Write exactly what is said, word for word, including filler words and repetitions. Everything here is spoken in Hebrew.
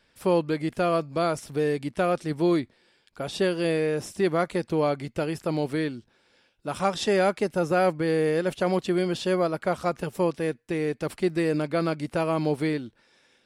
פורד בגיטרת בס וגיטרת ליווי, כאשר סטיב הקט הוא הגיטריסט המוביל. לאחר שהקט עזב ב-אלף תשע מאות שבעים ושבע לקח רת'רפורד את תפקיד נגן הגיטרה המוביל.